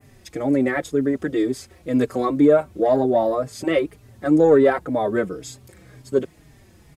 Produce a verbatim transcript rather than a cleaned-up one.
which can only naturally reproduce in the Columbia, Walla Walla, Snake, and Lower Yakima rivers. So the